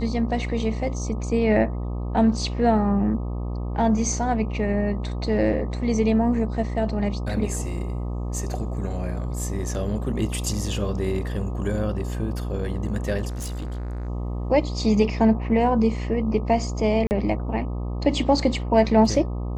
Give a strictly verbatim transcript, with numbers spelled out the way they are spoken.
deuxième page que j'ai faite, c'était euh, un petit peu un, un dessin avec euh, toutes, euh, tous les éléments que je préfère dans la vie de Ah tous mais les jours. c'est c'est trop cool en vrai, hein. C'est c'est vraiment cool. Et tu utilises genre des crayons de couleur, des feutres, il y a des matériels spécifiques? Ouais, tu utilises des crayons de couleur, des feutres, des pastels, euh, de l'aquarelle. Toi, tu penses que tu pourrais te Ok. lancer?